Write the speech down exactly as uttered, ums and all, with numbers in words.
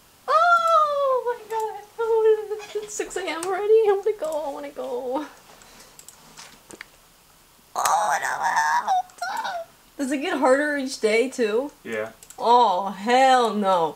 Oh my god. Oh, it's six A M already. I want to go. I want to go. Oh no. Does it get harder each day too? Yeah. Oh, hell no.